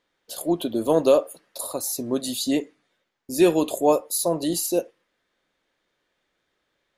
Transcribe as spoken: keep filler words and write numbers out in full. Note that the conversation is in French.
Route de Vendat, tracé modifié, zéro trois, cent dix